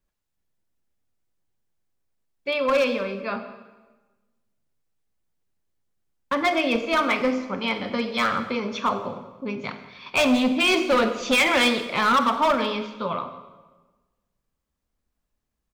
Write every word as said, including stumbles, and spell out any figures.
对，我也有一个啊，那个也是要买个锁链的，都一样，被人撬过。我跟你讲，哎，你可以锁前轮，然后把后轮也锁了。